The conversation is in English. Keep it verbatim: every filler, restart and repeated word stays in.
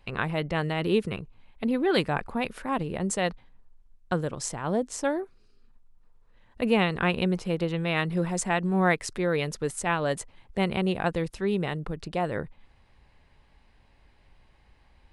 I had done that evening, and he really got quite fratty and said, "A little salad, sir?" Again, I imitated a man who has had more experience with salads than any other three men put together,